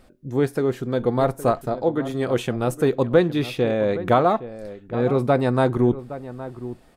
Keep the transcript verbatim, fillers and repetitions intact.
dwudziestego siódmego marca o godzinie osiemnastej odbędzie się gala rozdania nagród